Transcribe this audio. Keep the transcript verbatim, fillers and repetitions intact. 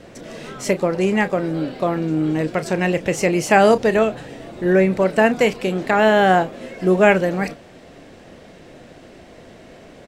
Se coordina con, con el personal especializado, pero lo importante es que en cada lugar de nuestro